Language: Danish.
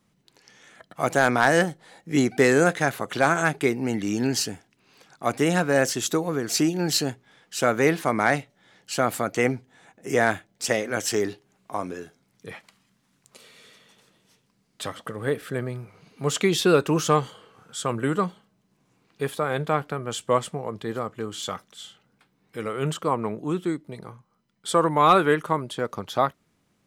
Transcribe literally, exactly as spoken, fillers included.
Og der er meget, vi bedre kan forklare gennem en lignelse. Og det har været til stor velsignelse, såvel for mig, som for dem, jeg taler til og med. Ja. Tak skal du have, Flemming. Måske sidder du så som lytter efter andagter med spørgsmål om det, der er blevet sagt, eller ønsker om nogle uddybninger, så er du meget velkommen til at kontakte